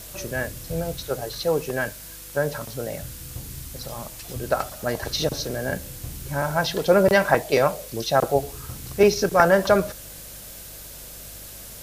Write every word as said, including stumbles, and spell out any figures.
주는 생명치도 다시 채워주는 그런 장소네요. 그래서 모두 다 많이 다치셨으면은 하시고 저는 그냥 갈게요. 무시하고 스페이스바는 점프